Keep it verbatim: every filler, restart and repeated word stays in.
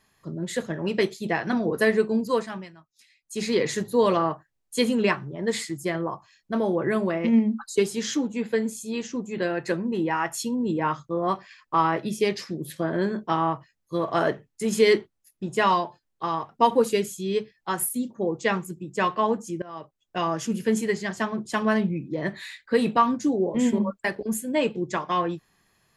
可能是很容易被替代。那么我在这工作上面呢，其实也是做了接近两年的时间了。那么我认为、嗯、学习数据分析、数据的整理啊、清理啊和啊、呃、一些储存啊、呃、和呃这些比较啊、呃、包括学习啊、呃、S Q L 这样子比较高级的呃数据分析的这样相相关的语言，可以帮助我说在公司内部找到一